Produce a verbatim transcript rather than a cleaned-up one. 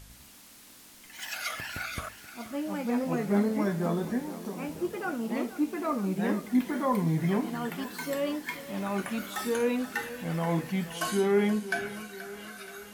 Opening my gelatin. And keep it on medium. And keep it on medium. And keep it on medium. And I'll keep stirring. And I'll keep stirring. And I'll keep stirring.